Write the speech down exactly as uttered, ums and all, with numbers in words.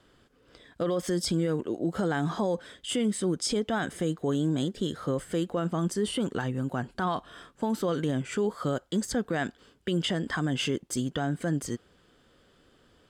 俄罗斯侵略乌克兰后，迅速切断非国营媒体和非官方资讯来源管道，封锁脸书和 Instagram， 并称他们是极端分子。